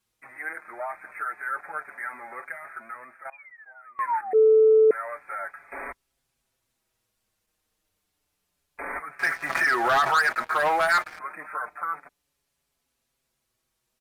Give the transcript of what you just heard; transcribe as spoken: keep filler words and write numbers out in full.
Units at Los Angeles Airport to be on the lookout for known felons flying in from L S X. Code sixty-two, robbery at the Prolapse, looking for a perp.